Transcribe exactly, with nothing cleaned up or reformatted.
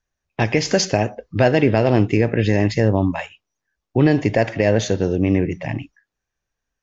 Aquest estat va derivar de l'antiga Presidència de Bombai, una entitat creada sota domini britànic.